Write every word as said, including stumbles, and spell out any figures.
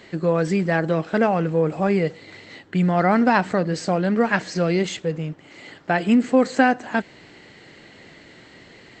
گازی در داخل آلوئول‌های بیماران و افراد سالم رو افزایش بدیم و این فرصت